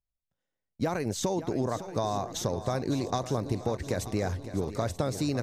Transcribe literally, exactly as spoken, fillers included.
Jarin Soutu-urakkaa Soutain yli Atlantin podcastia julkaistaan siinä